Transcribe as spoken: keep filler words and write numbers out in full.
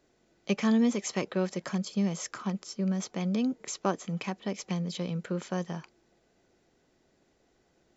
economists expect growth to continue as consumer spending exports and capital expenditure improve further